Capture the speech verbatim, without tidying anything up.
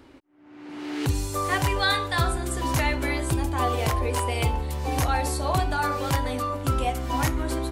Happy one thousand subscribers, Natalia Kristen. You are so adorable and I hope you get more and more subscribers.